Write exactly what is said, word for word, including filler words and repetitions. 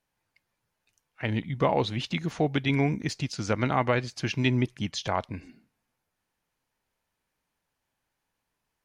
Eine überaus wichtige Vorbedingung ist die Zusammenarbeit zwischen den Mitgliedstaaten.